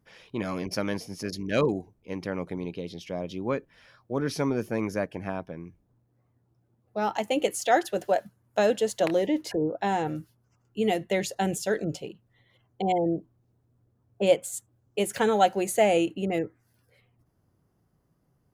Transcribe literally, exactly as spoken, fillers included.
you know, in some instances, no internal communication strategy. What what are some of the things that can happen? Well, I think it starts with what Bo just alluded to. Um, you know, there's uncertainty, and it's it's kind of like we say, you know,